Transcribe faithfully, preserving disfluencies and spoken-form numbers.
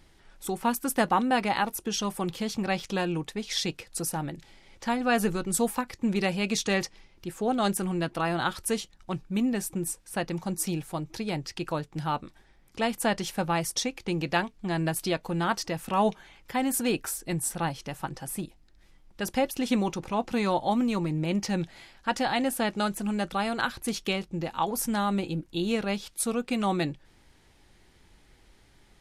So fasst es der Bamberger Erzbischof und Kirchenrechtler Ludwig Schick zusammen. Teilweise würden so Fakten wiederhergestellt, die vor neunzehnhundertdreiundachtzig und mindestens seit dem Konzil von Trient gegolten haben. Gleichzeitig verweist Schick den Gedanken an das Diakonat der Frau keineswegs ins Reich der Fantasie. Das päpstliche Motu proprio Omnium in Mentem hatte eine seit neunzehnhundertdreiundachtzig geltende Ausnahme im Eherecht zurückgenommen.